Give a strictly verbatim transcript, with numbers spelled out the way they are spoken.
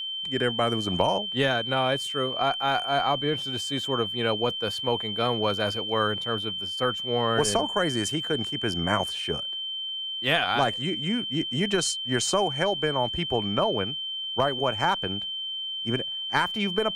to get everybody that was involved. Yeah, no, it's true. I, I, I'll be interested to see sort of, you know, what the smoking gun was, as it were, in terms of the search warrant. What's and, so crazy is he couldn't keep his mouth shut. Yeah. Like, I, you, you, you, you just, you're so hell-bent on people knowing, right, what happened, even after you've been a